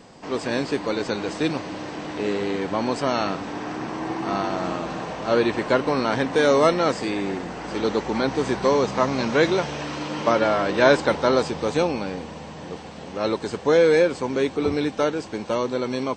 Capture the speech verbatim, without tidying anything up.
procedencia y cuál es el destino. Eh, vamos a, a, a verificar con la gente de aduanas si, si los documentos y todo están en regla para ya descartar la situación. Eh, a lo que se puede ver son vehículos militares pintados de la misma